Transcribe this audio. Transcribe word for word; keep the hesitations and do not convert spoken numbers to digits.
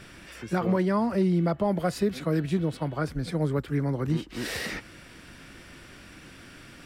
Larmoyant, et il m'a pas embrassé, parce qu'en d'habitude on s'embrasse, bien sûr, on se voit tous les vendredis. Mmh, mmh.